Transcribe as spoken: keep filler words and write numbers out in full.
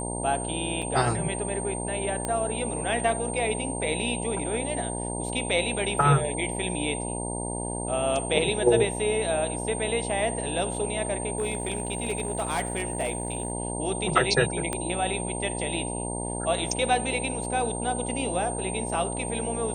बाकी गानों में तो मेरे को इतना ही याद था। और ये मृणाल ठाकुर के आई थिंक पहली जो हीरोइन है ना, उसकी पहली बड़ी हिट फिल्म ये थी। आ, पहली मतलब ऐसे इससे पहले शायद लव सोनिया करके कोई फिल्म की थी, लेकिन वो तो आर्ट फिल्म टाइप थी, वो थी चली नहीं थी, लेकिन ये वाली पिक्चर चली थी। और इसके बाद भी लेकिन उसका उतना कुछ नहीं हुआ, लेकिन साउथ की फिल्मों में